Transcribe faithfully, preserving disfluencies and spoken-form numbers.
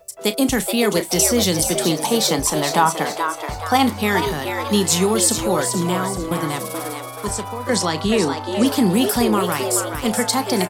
that interfere with decisions between patients and their doctor. Planned Parenthood needs your support now more than ever. With supporters like you, we can reclaim our rights and protect and